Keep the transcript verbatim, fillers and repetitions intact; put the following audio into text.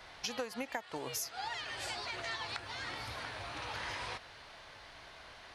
de dois mil e quatorze.